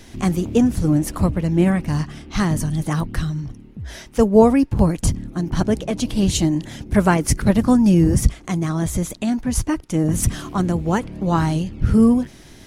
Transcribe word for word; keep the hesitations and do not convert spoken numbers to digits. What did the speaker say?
and the influence corporate America has on its outcome. The War Report on Public Education provides critical news, analysis, and perspectives on the what, why, who,